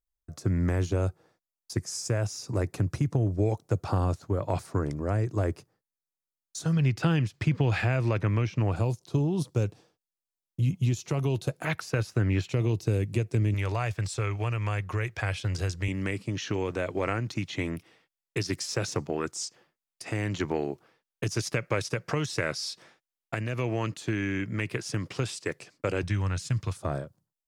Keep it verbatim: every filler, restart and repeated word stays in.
to measure success. Like, can people walk the path we're offering, right? Like, so many times people have like emotional health tools, but you, you struggle to access them. You struggle to get them in your life. And so one of my great passions has been making sure that what I'm teaching is accessible. It's tangible. It's a step-by-step process. I never want to make it simplistic, but I do want to simplify it.